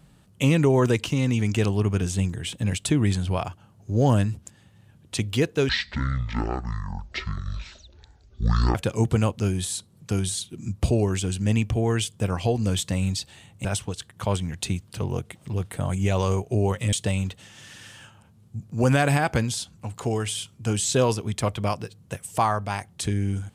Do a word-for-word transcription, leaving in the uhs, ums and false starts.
and or they can even get a little bit of zingers. And there's two reasons why. One, to get those stains out of your teeth, we have to open up those those pores, those mini pores that are holding those stains. And that's what's causing your teeth to look look uh, yellow or stained. When that happens, of course, those cells that we talked about that, that fire back to